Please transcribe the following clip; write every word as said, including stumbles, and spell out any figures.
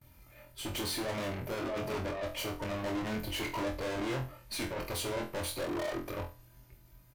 Successivamente l'altro braccio, con un movimento circolatorio, si porta sovrapposto all'altro.